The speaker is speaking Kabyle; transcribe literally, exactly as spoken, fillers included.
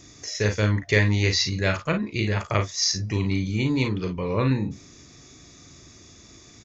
Taf amkan i as-ilaqen, ilaq ɣef tsedduliyin imḍebbren.